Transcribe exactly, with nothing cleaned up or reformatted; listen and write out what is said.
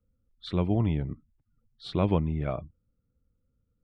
Slavonien, Slavonia.